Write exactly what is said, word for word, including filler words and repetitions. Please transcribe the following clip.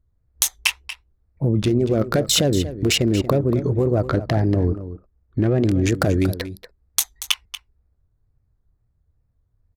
Obugyenyi bwa Katushabe bushemereire kuba buri obu rwakatanuuru naba ninyijuka bitu.